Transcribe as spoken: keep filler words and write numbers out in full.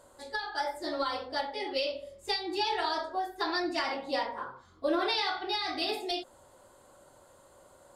पर सुनवाई करते हुए संजय राउत को समन जारी किया था। उन्होंने अपने आदेश में